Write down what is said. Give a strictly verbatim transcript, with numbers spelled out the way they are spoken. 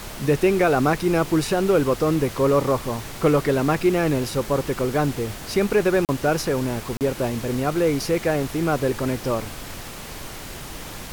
Detenga la máquina pulsando el botón de color rojo. Coloque la máquina en el soporte colgante. Siempre debe montarse una cubierta impermeable y seca encima del conector.